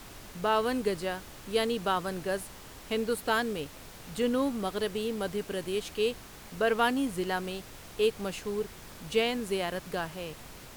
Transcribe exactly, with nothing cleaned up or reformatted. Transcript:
बावन गजा यानी बावन गज हिंदुस्तान में जुनूब मग़रबी मध्य प्रदेश के बरवानी ज़िला में एक मशहूर जैन ज़ियारतगाह है।